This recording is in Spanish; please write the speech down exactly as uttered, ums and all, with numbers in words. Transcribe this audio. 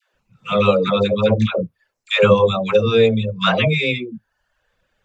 No lo no lo tengo tan claro. Pero me acuerdo de mi hermana que